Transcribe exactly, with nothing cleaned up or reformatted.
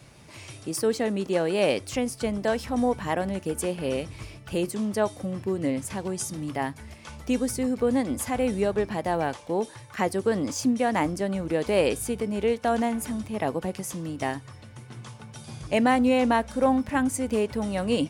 이 소셜미디어에 트랜스젠더 혐오 발언을 게재해 대중적 공분을 사고 있습니다. 디부스 후보는 살해 위협을 받아왔고 가족은 신변 안전이 우려돼 시드니를 떠난 상태라고 밝혔습니다. 에마뉴엘 마크롱 프랑스 대통령이